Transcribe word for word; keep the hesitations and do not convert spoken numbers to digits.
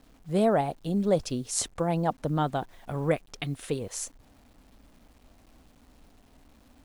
Thereat in Letty sprang up the mother, erect and fierce.